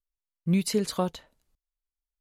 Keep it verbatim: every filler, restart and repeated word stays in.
Nytiltrådt.